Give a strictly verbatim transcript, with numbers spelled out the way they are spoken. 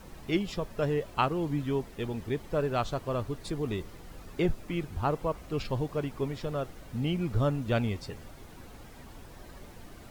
এই সপ্তাহে আরও অভিযোগ এবং গ্রেপ্তারের আশা করা হচ্ছে বলে এফপির ভারপ্রাপ্ত সহকারী কমিশনার নীল ঘন জানিয়েছেন।